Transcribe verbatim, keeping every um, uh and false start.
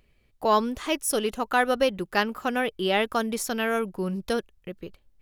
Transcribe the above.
কম ঠাইত চলি থকাৰ বাবে দোকানখনৰ এয়াৰ কণ্ডিচনাৰৰ গোন্ধটোত ৰিপিট